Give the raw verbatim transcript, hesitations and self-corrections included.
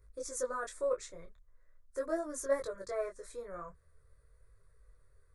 It is a large fortune. The will was read on the day of the funeral.